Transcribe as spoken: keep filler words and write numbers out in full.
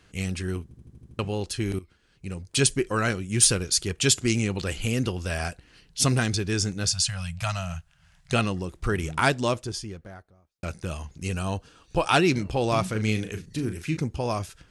Andrew, able to, you know, just be, or I, you said it, Skip, just being able to handle that. Sometimes it isn't necessarily gonna gonna look pretty. I'd love to see it back off that though, you know. I'd even pull off. I mean, if, dude, if you can pull off